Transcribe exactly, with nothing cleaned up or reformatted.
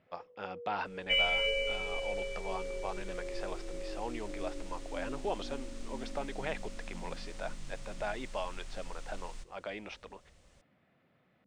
päähän menevää ää, olutta, vaan, vaan enemmänkin sellaista, missä on jonkinlaista makua. Ja hän huomasi, hän oikeastaan niin kuin hehkuttikin mulle sitä, että tämä I P A on nyt semmoinen, että hän on aika innostunut